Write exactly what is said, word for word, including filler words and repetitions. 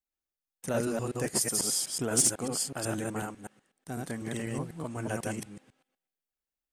Trasladó textos clásicos al alemán, tanto en griego como en latín.